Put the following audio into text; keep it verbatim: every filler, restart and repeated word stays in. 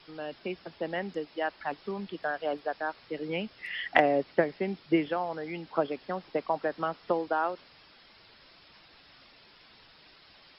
Tu sais, cette semaine de Ziad Khaltoum, qui est un réalisateur syrien. Euh, c'est un film qui, déjà, on a eu une projection qui était complètement sold out.